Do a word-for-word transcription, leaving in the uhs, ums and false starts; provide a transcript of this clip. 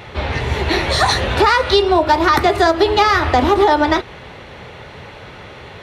ถ้ากินหมูกระทะจะเจอปิ้งย่างแต่ถ้าเธอมานั่ง